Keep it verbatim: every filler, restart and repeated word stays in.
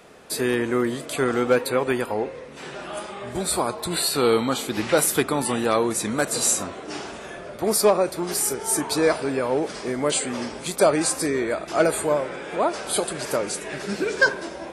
C'est Loïc, le batteur de Irao. Bonsoir à tous, euh, moi je fais des basses fréquences dans Irao et c'est Mathis. Bonsoir à tous, c'est Pierre de Irao et moi je suis guitariste et à la fois, ouais, surtout guitariste.